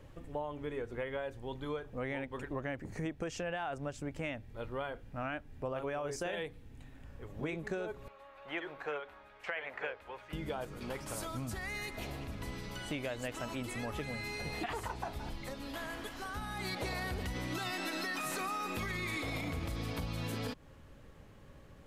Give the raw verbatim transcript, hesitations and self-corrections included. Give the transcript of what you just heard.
long videos, okay, guys? We'll do it. We're gonna, we're, we're gonna keep pushing it out as much as we can. That's right. All right. But like That's we always say, say, if we, we can cook, cook, you can cook, Trey can cook. We'll see you guys next time. Mm. See you guys next time eating some more chicken wings.